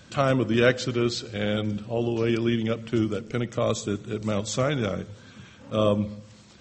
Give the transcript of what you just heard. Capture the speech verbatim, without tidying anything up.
time of the Exodus and all the way leading up to that Pentecost at, at Mount Sinai. Um,